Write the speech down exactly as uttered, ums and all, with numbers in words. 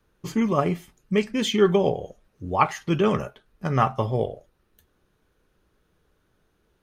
Through life, make this your goal. Watch the donut and not the hole.